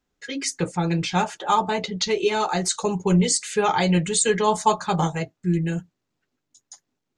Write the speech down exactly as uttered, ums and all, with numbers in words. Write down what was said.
Kriegsgefangenschaft arbeitete er als Komponist für eine Düsseldorfer Kabarettbühne.